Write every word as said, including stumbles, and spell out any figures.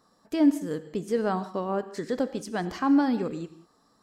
电子笔记本和纸质的笔记本，它们有一